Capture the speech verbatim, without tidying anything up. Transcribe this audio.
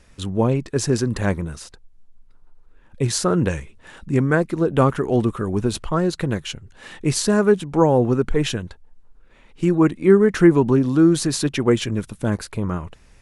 as white as his antagonist. A Sunday, the immaculate Doctor Oldacre with his pious connection, a savage brawl with a patient. He would irretrievably lose his situation if the facts came out.